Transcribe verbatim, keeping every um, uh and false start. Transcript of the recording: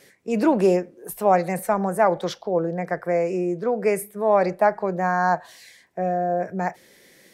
i druge stvari, ne samo za autoškolu i nekakve i druge stvari, tako da...